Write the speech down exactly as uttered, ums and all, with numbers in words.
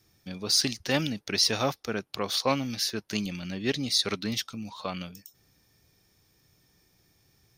Василь Темний присягав перед православними святинями на вірність ординському ханові.